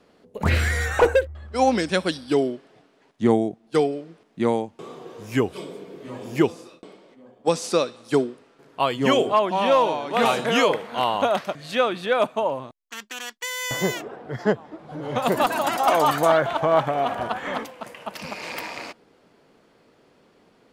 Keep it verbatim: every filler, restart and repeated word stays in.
因为我每天会游游游游游游 ，What's up 游？哦游哦游啊游啊游游。Oh my god！